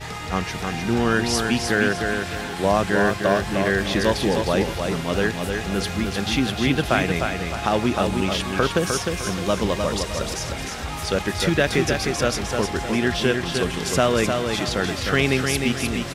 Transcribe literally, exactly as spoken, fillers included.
entrepreneur, speaker, blogger, thought leader. She's also a wife, a mother, and, this re and she's redefining how we unleash purpose and level up our success. So after two decades of success in corporate leadership and social selling, she started training, speaking,